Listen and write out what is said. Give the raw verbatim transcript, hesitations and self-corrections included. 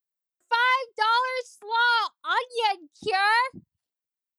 five dollars slaw onion cure.